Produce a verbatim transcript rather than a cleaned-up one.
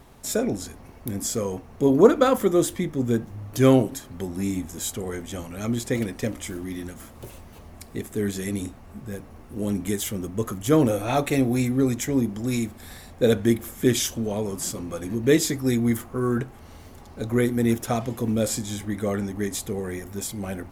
settles it. And so, but what about for those people that don't believe the story of Jonah? I'm just taking a temperature reading of if there's any that one gets from the book of Jonah. How can we really truly believe that a big fish swallowed somebody? Well, basically, we've heard a great many of topical messages regarding the great story of this minor